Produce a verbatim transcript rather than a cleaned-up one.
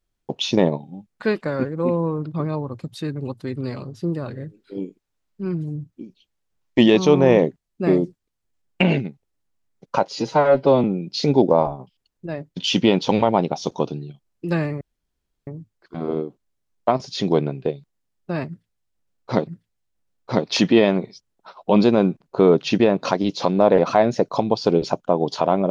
겹치네요. 그러니까요. 이런 방향으로 겹치는 것도 있네요. 신기하게. 그, 음, 그 어, 예전에 네, 그 같이 살던 친구가 네, 지비엔 정말 많이 갔었거든요. 네, 그 프랑스 친구였는데 네, 그, 그 지비엔 언제는 그 지비엔 가기 전날에 하얀색 컨버스를 샀다고 자랑을